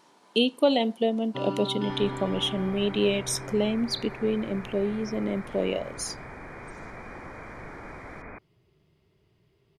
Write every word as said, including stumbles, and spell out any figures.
Equal Employment Opportunity Commission mediates claims between employees and employers.